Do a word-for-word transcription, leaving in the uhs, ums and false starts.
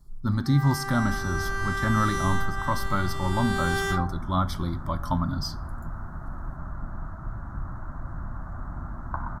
The medieval skirmishes were generally armed with crossbows or longbows wielded largely by commoners.